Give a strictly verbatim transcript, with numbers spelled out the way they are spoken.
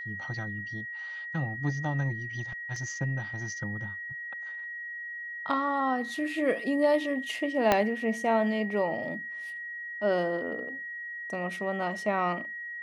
皮，泡脚鱼皮，但我不知道那个鱼皮它它是生的还是熟的。啊，就是应该是吃起来就是像那种，呃，怎么说呢，像